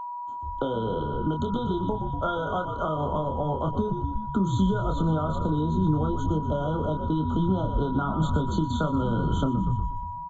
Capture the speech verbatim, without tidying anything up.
Øh, men det, det er limbo, øh, og, og, og, og, og det du siger, og som jeg også kan læse i Nordjyske, er jo, at det er primært øh, navnets kvalitet, som, øh, som